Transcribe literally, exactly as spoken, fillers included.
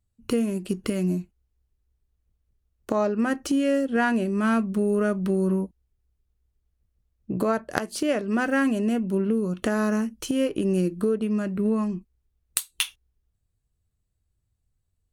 tenge ki tenge. Pol ma tye rangi ma buraburu. Got acel ma rangine bulu otara tye i nge godi madwong.